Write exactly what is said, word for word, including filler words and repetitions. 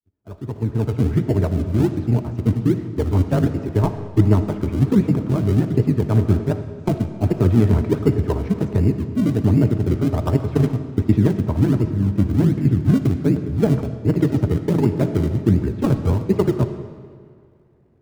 Alors peut-être pour une présentation juste pour regarder une vidéo, c'est souvent assez compliqué, il y a besoin de câbles, et cetera. Eh bien, sache que j'ai une solution pour toi, il y a une application qui va permettre de le faire sans tout. En fait, ça va générer un Q R code que tu auras juste à scanner, et immédiatement l'image de ton téléphone va apparaître sur l'écran. Ce qui est génial, c'est par même la possibilité de manipuler le téléphone via l'écran. L'application s'appelle Android quatre, elle est disponible sur la Store et sur le Store.